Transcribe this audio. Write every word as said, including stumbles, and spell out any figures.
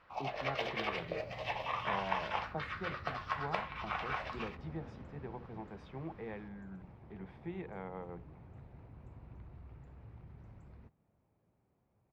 au théâtre que vous avez. Euh, parce qu'elle conçoit en fait de la diversité des représentations et elle, et le fait euh,